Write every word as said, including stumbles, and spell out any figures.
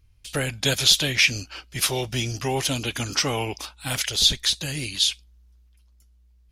Spread devastation before being brought under control after six days.